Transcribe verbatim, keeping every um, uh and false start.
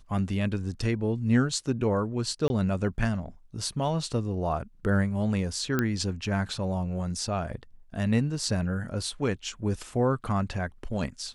On the end of the table nearest the door was still another panel, the smallest of the lot, bearing only a series of jacks along one side, and in the center a switch with four contact points.